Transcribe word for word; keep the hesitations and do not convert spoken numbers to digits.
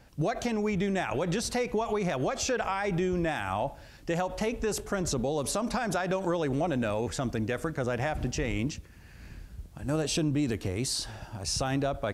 What can we do now? What, just take what we have. What should I do now to help take this principle of sometimes I don't really want to know something different because I'd have to change. I know that shouldn't be the case. I signed up, I